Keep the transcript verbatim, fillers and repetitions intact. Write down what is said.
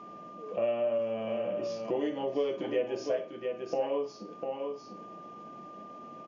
uh, is going over to the other side, to the other Paul's, Paul's